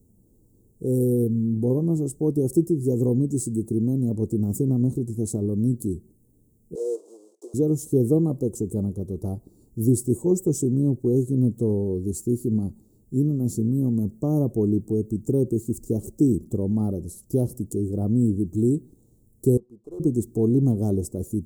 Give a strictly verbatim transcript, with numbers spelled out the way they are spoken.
Ε, μπορώ να σας πω ότι αυτή τη διαδρομή τη συγκεκριμένη από την Αθήνα μέχρι τη Θεσσαλονίκη ε, την ξέρω σχεδόν απ' έξω και ανακατοτά. Δυστυχώς το σημείο που έγινε το δυστύχημα είναι ένα σημείο με πάρα πολύ που επιτρέπει, έχει φτιαχτεί τρομάρα, φτιάχτηκε η γραμμή διπλή και επιτρέπει τις πολύ μεγάλες ταχύτητες.